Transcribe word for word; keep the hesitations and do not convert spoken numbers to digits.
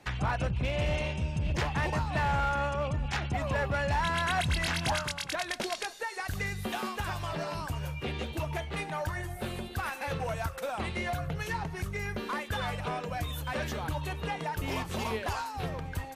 by the King, and His love is everlasting. Tell the cook say that this don't come around. In the cook me no risk, man. Hey boy, a clown. In the earth me have to give. I cried always. I try. Tell the cook say that this don't come around.